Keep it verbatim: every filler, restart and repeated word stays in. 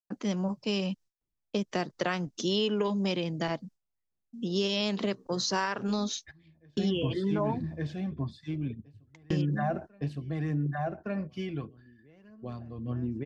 Tenemos que estar tranquilos, merendar bien, reposarnos Eso es y él no. imposible, eso es imposible. Él, Merendar, eso, merendar tranquilo. Cuando nos liberan